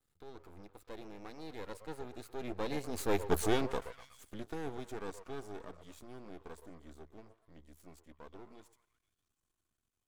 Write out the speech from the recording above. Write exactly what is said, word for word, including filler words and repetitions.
Толок в неповторимой манере рассказывает истории болезней своих пациентов, сплетая в эти рассказы объясненные простым языком медицинские подробности.